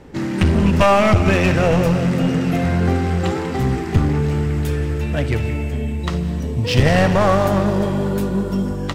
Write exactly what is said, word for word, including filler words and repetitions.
Barbados. Thank you. Jam on.